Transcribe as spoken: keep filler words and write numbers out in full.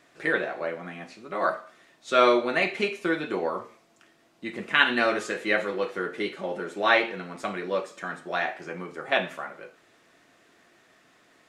appear that way when they answer the door. So when they peek through the door, you can kind of notice if you ever look through a peek hole, there's light, and then when somebody looks, it turns black because they move their head in front of it.